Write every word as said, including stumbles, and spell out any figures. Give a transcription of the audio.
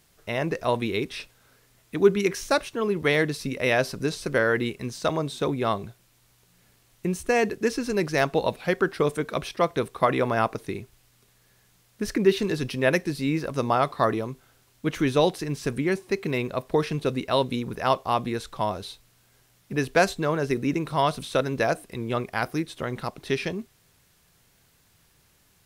and L V H, it would be exceptionally rare to see A S of this severity in someone so young. Instead, this is an example of hypertrophic obstructive cardiomyopathy. This condition is a genetic disease of the myocardium which results in severe thickening of portions of the L V without obvious cause. It is best known as a leading cause of sudden death in young athletes during competition.